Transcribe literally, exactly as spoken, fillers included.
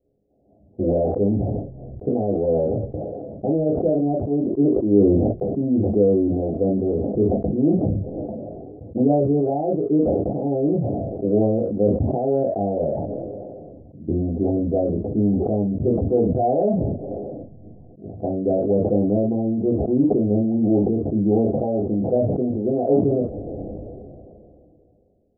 Welcome to my world. I'm going to start an episode. It is Tuesday, November fifteenth. You guys realize it's time for the Power Hour. Being joined by the team from Pittsburgh Power. We'll find out what's on their mind this week, and then we will get to your calls and questions. We're going to open it